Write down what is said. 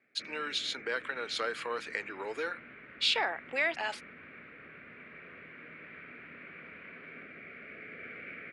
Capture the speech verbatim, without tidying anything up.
Listeners, some background on Cyforth and your role there? Sure. We're a